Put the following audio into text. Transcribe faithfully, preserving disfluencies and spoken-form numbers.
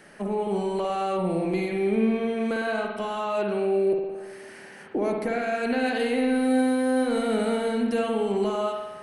الله مما قالوا وكان